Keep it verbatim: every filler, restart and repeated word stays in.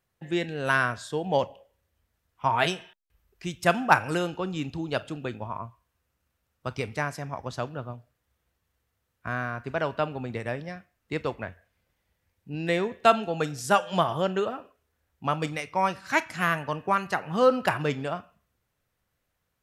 viên là số một. Hỏi khi chấm bảng lương có nhìn thu nhập trung bình của họ và kiểm tra xem họ có sống được không? À thì bắt đầu tâm của mình để đấy nhá. Tiếp tục này. Nếu tâm của mình rộng mở hơn nữa mà mình lại coi khách hàng còn quan trọng hơn cả mình nữa